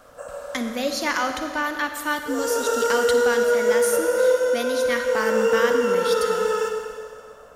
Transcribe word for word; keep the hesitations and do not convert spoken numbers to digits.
An welcher Autobahnabfahrt muss ich die Autobahn verlassen, wenn ich nach Baden-Baden möchte?